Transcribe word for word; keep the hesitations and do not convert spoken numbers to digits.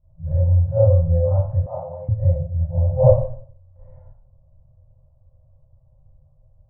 de mâncărurile noastre favorite de confort.